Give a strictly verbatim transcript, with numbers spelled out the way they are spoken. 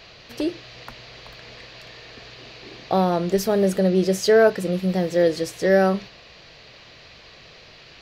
Um, this one is going to be just zero because anything times zero is just zero.